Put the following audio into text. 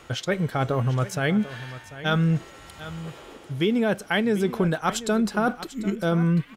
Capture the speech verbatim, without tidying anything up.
der Streckenkarte auch nochmal zeigen, ähm, weniger als eine Sekunde Abstand hat, ähm,